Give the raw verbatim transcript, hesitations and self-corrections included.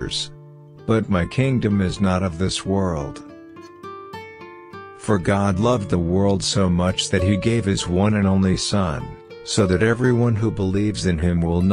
But my kingdom is not of this world. For God loved the world so much that he gave his one and only Son, so that everyone who believes in him will not